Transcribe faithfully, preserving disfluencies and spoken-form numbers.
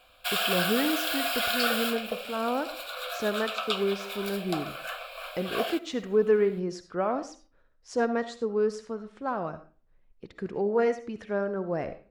If Lahoon stood between him and the flower, so much the worse for Lahoon. And if it should wither in his grasp, so much the worse for the flower. It could always be thrown away.